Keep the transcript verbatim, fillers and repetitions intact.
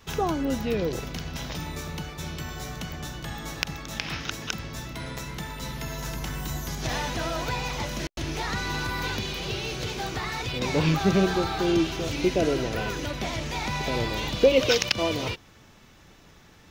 song will do. Hikaru na lang. Hikaru na lang. Finish it! Oh no.